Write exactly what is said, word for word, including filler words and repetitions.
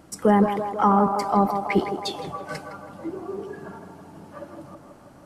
scraped out of the page.